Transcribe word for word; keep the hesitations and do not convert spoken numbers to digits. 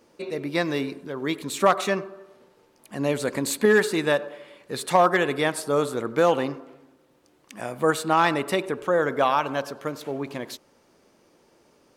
They begin the, the reconstruction, and there's a conspiracy that is targeted against those that are building. Uh, verse nine, they take their prayer to God, and that's a principle we can expect.